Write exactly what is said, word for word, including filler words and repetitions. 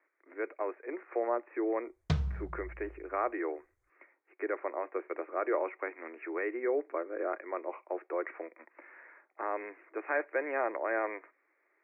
wird aus Information zukünftig Radio. Ich gehe davon aus, dass wir das Radio aussprechen und nicht Radio, weil wir ja immer noch auf Deutsch funken. Ähm, das heißt, wenn ihr an eurem